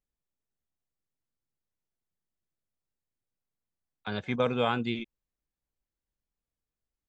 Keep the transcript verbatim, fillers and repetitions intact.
انا في برضو عندي